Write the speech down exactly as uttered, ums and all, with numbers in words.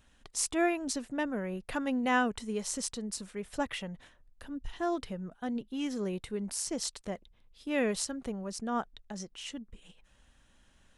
Stirrings of memory, coming now to the assistance of reflection, compelled him uneasily to insist that here something was not as it should be.